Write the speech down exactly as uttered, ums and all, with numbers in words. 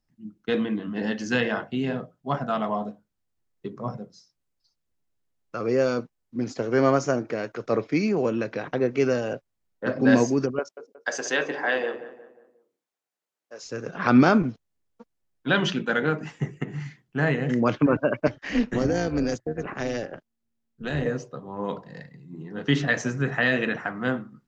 كان من من اجزاء يعني، هي واحده على بعضها، تبقى واحده بس. طب هي بنستخدمها مثلا ك- كترفيه ولا كحاجة كده لا، تكون ده أس... موجودة بس؟ اساسيات الحياه. بس حمام؟ لا مش للدرجات دي. لا يا اخي. ما ما ده من أساس الحياة. لا يا اسطى، ما هو يعني ما فيش اساسيات الحياه غير الحمام.